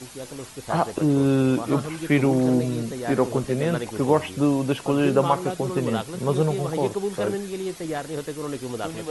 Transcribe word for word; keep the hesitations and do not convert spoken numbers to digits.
Ah, uh, eu prefiro, prefiro o Continente, porque eu gosto de, das coisas da marca Continente, mas eu não concordo.